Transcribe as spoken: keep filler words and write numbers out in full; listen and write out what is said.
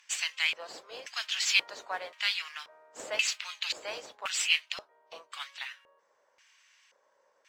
sesenta y dos mil cuatrocientos cuarenta y uno, seis punto seis por ciento, en contra.